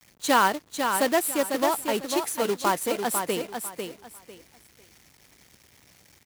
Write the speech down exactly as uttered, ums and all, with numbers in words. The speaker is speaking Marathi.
चार सदस्यत्व ऐच्छिक स्वरूपाचे असते.